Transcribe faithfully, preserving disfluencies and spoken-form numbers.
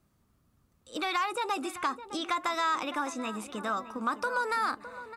いろいろあるじゃないですか。言い方があれかもしれないですけど、こうまともな